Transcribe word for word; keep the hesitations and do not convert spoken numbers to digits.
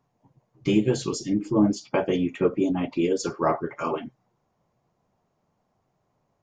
Davis was influenced by the utopian ideas of Robert Owen.